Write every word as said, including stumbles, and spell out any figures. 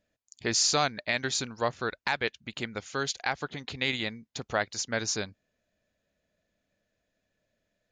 His son Anderson Rufford Abbott became the first African-Canadian to practice medicine.